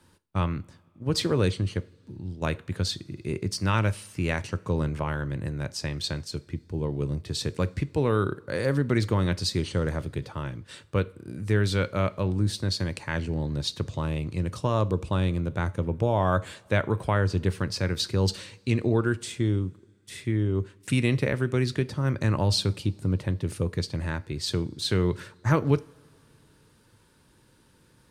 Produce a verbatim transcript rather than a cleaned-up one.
Um, what's your relationship like? Because it's not a theatrical environment in that same sense of people are willing to sit. Like people are, everybody's going out to see a show to have a good time. But there's a, a, a looseness and a casualness to playing in a club or playing in the back of a bar that requires a different set of skills in order to to feed into everybody's good time and also keep them attentive, focused, and happy. So, so how, what,